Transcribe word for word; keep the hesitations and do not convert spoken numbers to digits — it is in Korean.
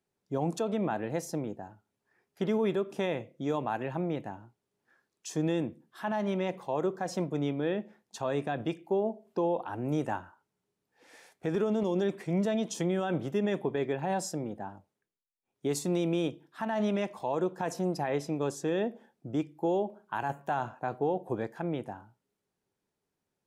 영적인 말을 했습니다. 그리고 이렇게 이어 말을 합니다. 주는 하나님의 거룩하신 분임을 저희가 믿고 또 압니다. 베드로는 오늘 굉장히 중요한 믿음의 고백을 하였습니다. 예수님이 하나님의 거룩하신 자이신 것을 믿고 알았다라고 고백합니다.